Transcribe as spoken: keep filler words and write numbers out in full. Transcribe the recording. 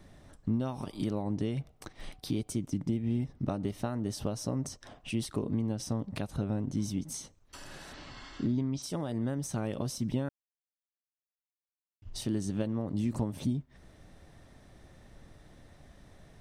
nord-irlandais qui était du début bah, des fins des soixante jusqu'au dix-neuf cent quatre-vingt-dix-huit. L'émission elle-même serait aussi bien sur les événements du conflit